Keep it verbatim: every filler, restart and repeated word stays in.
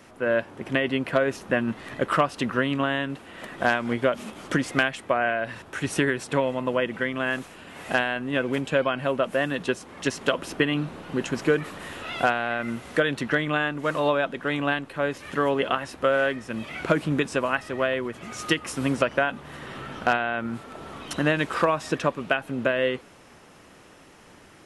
The, the Canadian coast, then across to Greenland. Um, we got pretty smashed by a pretty serious storm on the way to Greenland, and you know the wind turbine held up then. It just just stopped spinning, which was good. Um, got into Greenland, went all the way up the Greenland coast through all the icebergs and poking bits of ice away with sticks and things like that, um, and then across the top of Baffin Bay.